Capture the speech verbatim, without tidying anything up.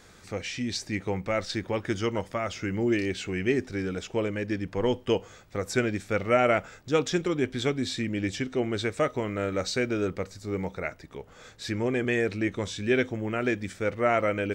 Fascisti comparsi qualche giorno fa sui muri e sui vetri delle scuole medie di Porotto, frazione di Ferrara, già al centro di episodi simili circa un mese fa con la sede del Partito Democratico. Simone Merli, consigliere comunale di Ferrara nelle